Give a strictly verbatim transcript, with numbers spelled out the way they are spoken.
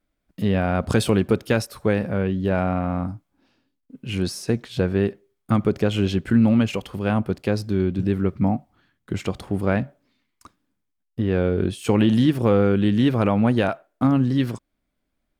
Et euh, après, sur les podcasts, ouais, il euh, y a... Je sais que j'avais un podcast, je- j'ai plus le nom, mais je te retrouverai un podcast de, de développement que je te retrouverai. Et euh, sur les livres, euh, les livres, alors moi, il y a un livre